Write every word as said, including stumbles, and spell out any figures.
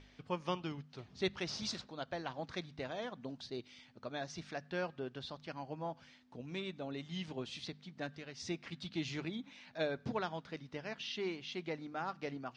L'épreuve vingt-deux août. C'est précis, c'est ce qu'on appelle la rentrée littéraire, donc c'est quand même assez flatteur de, de sortir un roman qu'on met dans les livres susceptibles d'intéresser critiques et jury euh, pour la rentrée littéraire chez, chez Gallimard, Gallimard